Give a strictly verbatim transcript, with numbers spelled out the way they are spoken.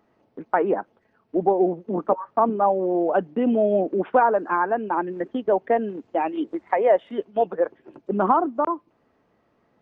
الحقيقه، وتواصلنا وقدموا وفعلا اعلنا عن النتيجه، وكان يعني الحقيقه شيء مبهر. النهارده